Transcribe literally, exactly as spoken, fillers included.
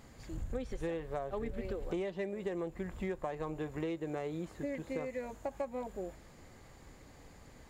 Si. Oui, c'est ça. L'élevage. Ah oui, plutôt. Ouais. Et il n'y a jamais eu tellement de culture, par exemple de blé, de maïs, culture, ou tout ça? Culture, pas, pas beaucoup.